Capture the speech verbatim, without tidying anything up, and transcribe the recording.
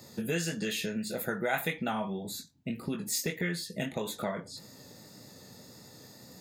Viz editions of her graphic novels included stickers and postcards.